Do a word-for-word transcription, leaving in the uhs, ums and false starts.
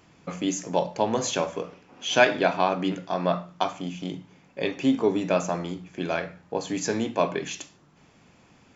biographies about Thomas Shelford, Shaikh Yahya bin Ahmed Afifi, and P Govindasamy Pillai was recently published.